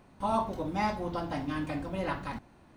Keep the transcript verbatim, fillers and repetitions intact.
พ่อกูกับแม่กูตอนแต่งงานกันก็ไม่ได้รักกัน